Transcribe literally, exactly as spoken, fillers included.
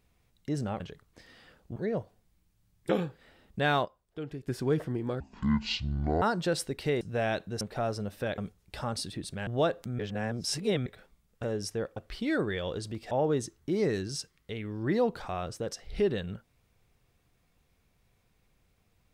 is not magic. Real. Now, don't take this away from me, Mark. It's not, not just the case that this cause and effect um, constitutes magic. What magic, as there appear real, is because there always is a real cause that's hidden